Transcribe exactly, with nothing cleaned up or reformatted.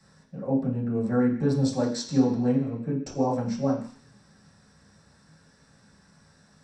It opened into a very business-like steel blade of a good twelve inch length.